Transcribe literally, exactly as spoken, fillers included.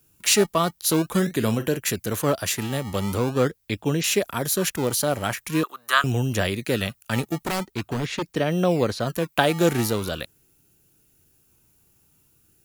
एकशे पांच चौखण किलोमीटर क्षेत्रफळ आशिल्लें बंधवगड एकुणीसशें आडसश्ट वर्सा राश्ट्रीय उद्यान म्हूण जाहीर केलें आनी उपरांत एकुणीसशें त्र्याण्णव वर्सा तें टायगर रिझर्व्ह जालें.